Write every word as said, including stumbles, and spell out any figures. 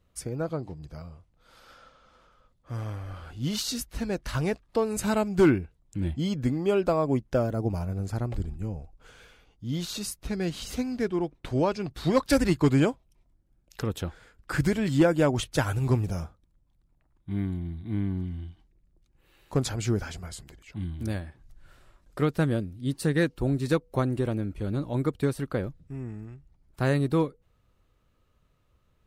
새 나간 겁니다. 아, 이 시스템에 당했던 사람들, 네. 이 능멸당하고 있다라고 말하는 사람들은요, 이 시스템에 희생되도록 도와준 부역자들이 있거든요? 그렇죠. 그들을 이야기하고 싶지 않은 겁니다. 음, 음. 그건 잠시 후에 다시 말씀드리죠. 음. 네. 그렇다면 이 책의 동지적 관계라는 표현은 언급되었을까요? 음. 다행히도